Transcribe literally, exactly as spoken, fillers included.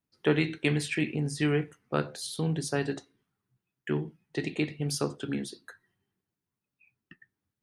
studied chemistry in Zurich but soon decided to dedicate himself to music.